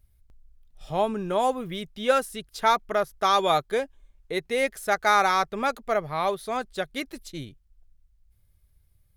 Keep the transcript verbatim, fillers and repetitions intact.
हम नव वित्तीय शिक्षा प्रस्तावक एतेक सकारात्मक प्रभावसँ चकित छी।